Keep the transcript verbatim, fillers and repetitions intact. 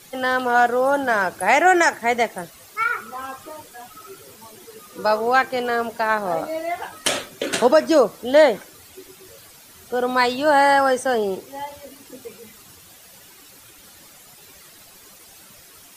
नाम है रौनक है। रौनक है देखा बबुआ के नाम का हो हो बज्जो ले तोर माइयो है वैसे ही।